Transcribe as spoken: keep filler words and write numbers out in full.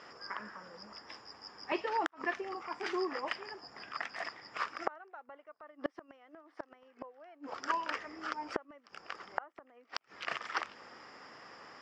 Kain kami. Ay, ito mo, pagdating mo pa sa dulo, parang babalik ka pa rin doon sa may ano, sa may Bowen. Oo, sa may, sa may, ah, sa may